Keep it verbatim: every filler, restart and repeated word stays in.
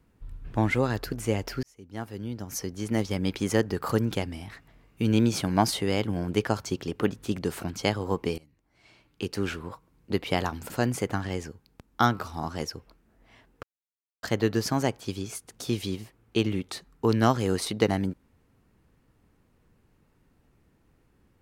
Bonjour à toutes et à tous et bienvenue dans ce dix-neuvième épisode de Chronique amère, une émission mensuelle où on décortique les politiques de frontières européennes. Et toujours, depuis Alarmphone, c'est un réseau, un grand réseau. Près de deux cents activistes qui vivent et luttent au nord et au sud de la Méditerranée.